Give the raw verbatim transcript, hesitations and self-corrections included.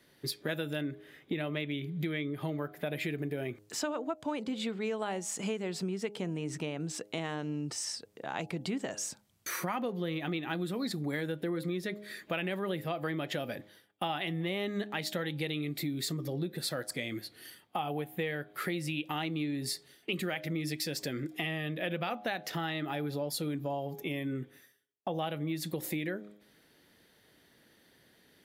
rather than, you know, maybe doing homework that I should have been doing. So at what point did you realize, hey, there's music in these games and I could do this? Probably, I mean, I was always aware that there was music, but I never really thought very much of it. Uh, and then I started getting into some of the LucasArts games uh, with their crazy iMuse interactive music system. And at about that time, I was also involved in a lot of musical theater.